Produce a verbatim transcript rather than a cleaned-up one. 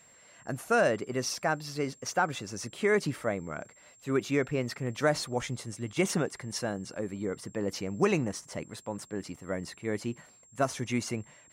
And third, it establishes, establishes a security framework through which Europeans can address Washington's legitimate concerns over Europe's ability and willingness to take responsibility for their own security, thus reducing